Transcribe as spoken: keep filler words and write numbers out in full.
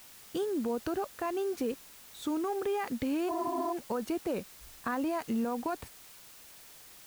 ᱤᱧ ᱵᱚᱛᱚᱨᱚᱜ ᱠᱟᱹᱱᱟᱹᱧ ᱡᱮ ᱥᱩᱱᱩᱢ ᱨᱮᱭᱟᱜ ᱰᱷᱮᱨ ᱚᱡᱮᱛᱮ ᱟᱞᱮᱭᱟᱜ ᱞᱚᱜᱚᱫ